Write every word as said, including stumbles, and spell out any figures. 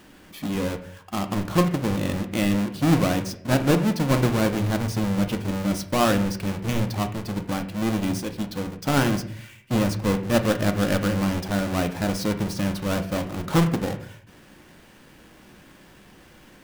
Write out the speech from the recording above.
feel uh, uncomfortable in. And he writes, that led me to wonder why we haven't seen much of him thus far in this campaign talking to the black communities. That he told the Times, he has, quote, never, ever, ever in my entire life had a circumstance where I felt uncomfortable.